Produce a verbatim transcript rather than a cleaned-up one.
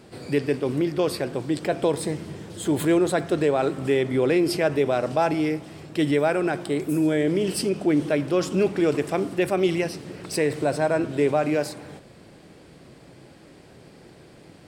desde el dos mil doce al dos mil catorce, sufrió unos actos de, de violencia, de barbarie, que llevaron a que nueve mil cincuenta y dos núcleos de, fam de familias se desplazaran de varias